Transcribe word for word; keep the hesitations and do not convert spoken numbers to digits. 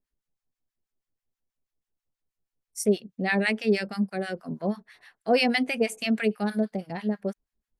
Sí, la verdad que yo concuerdo con vos. Obviamente que siempre y cuando tengas la posibilidad